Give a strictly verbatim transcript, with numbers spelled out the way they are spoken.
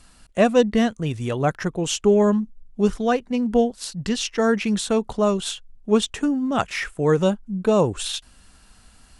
Evidently the electrical storm, with lightning bolts discharging so close, was too much for the ghost.